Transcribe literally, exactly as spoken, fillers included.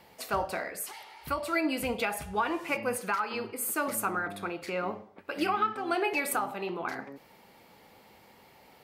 Filters. Filtering using just one pick list value is so summer of twenty-two, but you don't have to limit yourself anymore.